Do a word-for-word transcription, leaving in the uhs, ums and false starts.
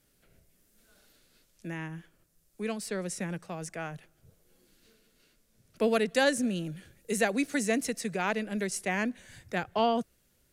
Nah, we don't serve a Santa Claus God. But what it does mean is that we present it to God and understand that all